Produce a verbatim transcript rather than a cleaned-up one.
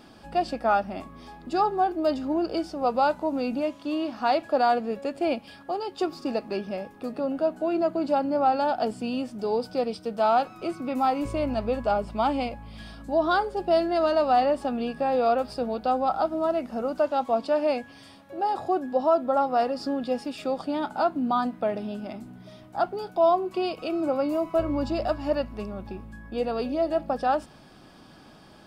का शिकार हैं। जो मर्द मजहूल इस वबा को मीडिया की हाइप करार देते थे, उन्हें चुप सी लग गई है, क्योंकि उनका कोई ना कोई जानने वाला अजीज, दोस्त या रिश्तेदार इस बीमारी से नबिर्द आजमा है। वुहान से फैलने वाला वायरस अमेरिका, यूरोप से होता हुआ अब हमारे घरों तक आ पहुंचा है। मैं खुद बहुत बड़ा वायरस हूँ जैसी शोखियाँ अब मान पड़ रही हैं। अपनी कौम के इन रवैयों पर मुझे अब हैरत नहीं होती। ये रवैये अगर पचास